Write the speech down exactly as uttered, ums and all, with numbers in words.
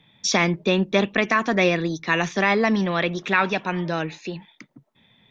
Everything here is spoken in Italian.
Cente è interpretata da Enrica, la sorella minore di Claudia Pandolfi.